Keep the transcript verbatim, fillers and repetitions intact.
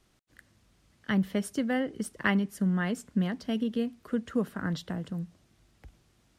Ein Festival ist eine zumeist mehrtägige Kulturveranstaltung.